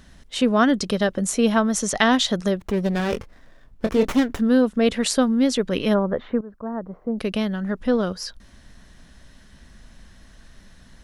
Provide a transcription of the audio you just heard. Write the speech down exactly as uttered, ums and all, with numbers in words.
She wanted to get up and see how Missus Ashe had lived through the night, but the attempt to move made her so miserably ill that she was glad to sink again on her pillows.